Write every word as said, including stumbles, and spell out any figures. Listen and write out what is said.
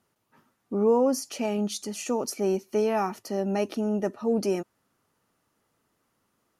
Rules changed shortly thereafter, making the podium